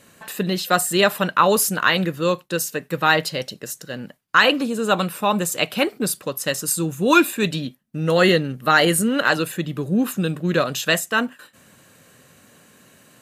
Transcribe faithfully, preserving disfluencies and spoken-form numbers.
finde ich, was sehr von außen eingewirktes, Gewalttätiges drin. Eigentlich ist es aber in Form des Erkenntnisprozesses sowohl für die neuen Weisen, also für die berufenen Brüder und Schwestern,